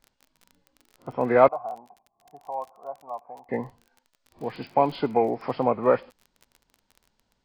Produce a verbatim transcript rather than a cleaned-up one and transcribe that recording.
But on the other hand, he thought rational thinking was responsible for some adverse